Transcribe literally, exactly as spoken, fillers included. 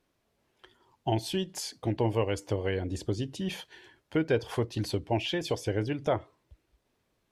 Ensuite, quand on veut restaurer un dispositif, peut-être faut-il se pencher sur ses résultats.